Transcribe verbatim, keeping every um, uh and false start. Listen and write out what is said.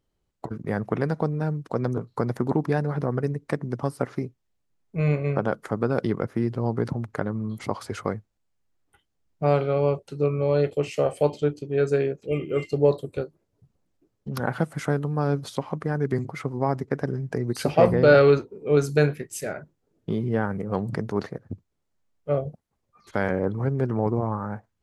كل يعني كلنا كنا كنا من- كنا في جروب يعني واحد وعمالين نتكلم بنهزر فيه. امم. فلا فبدأ يبقى فيه اللي هو بينهم كلام شخصي شوية. اه، اللي هو ابتدوا ان هو يخش على فترة اللي هي زي تقول ارتباط وكده. أخف شوية اللي هما الصحاب يعني بينكشوا في بعض كده، اللي أنت بتشوف هي صحاب جاية. with benefits يعني. يعني ممكن تقول كده. اه. فالمهم الموضوع